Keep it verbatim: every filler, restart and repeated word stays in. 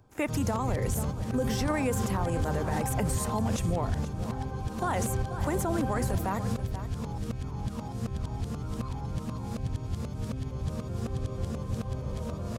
fifty dollars. Luxurious Italian leather bags, and so much more. Plus, Quince only works with fact...